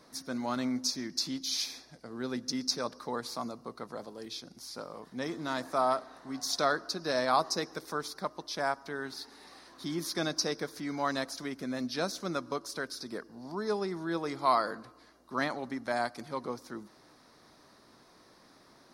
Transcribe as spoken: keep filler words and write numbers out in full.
He's been wanting to teach a really detailed course on the book of Revelation. So Nate and I thought we'd start today. I'll take the first couple chapters. He's going to take a few more next week. And then just when the book starts to get really, really hard, Grant will be back and he'll go through